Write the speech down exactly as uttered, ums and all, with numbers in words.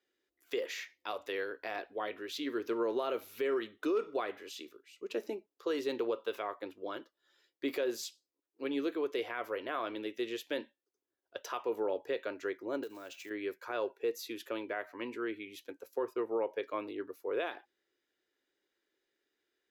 fish out there at wide receiver. There were a lot of very good wide receivers, which I think plays into what the Falcons want, because when you look at what they have right now, I mean, they, they just spent a top overall pick on Drake London last year. You have Kyle Pitts, who's coming back from injury, who you spent the fourth overall pick on the year before that.